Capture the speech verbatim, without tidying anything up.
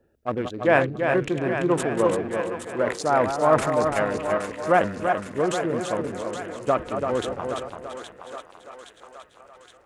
Others again, dripped in the beautiful robes, were exiled far from their territory, threatened, grossly insulted, ducked in horse pouches.